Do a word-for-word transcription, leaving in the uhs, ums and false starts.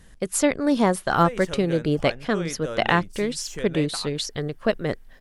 It certainly has the opportunity that comes with the actors, producers, and equipment.